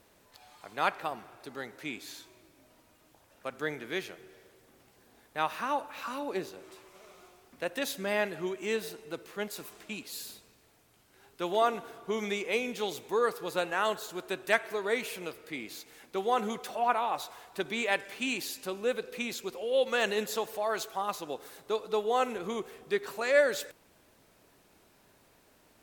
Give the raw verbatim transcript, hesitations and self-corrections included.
I've not come to bring peace, but bring division. Now, how, how is it that this man who is the Prince of Peace, the one whom the angel's birth was announced with the declaration of peace, the one who taught us to be at peace, to live at peace with all men insofar as possible, the, the one who declares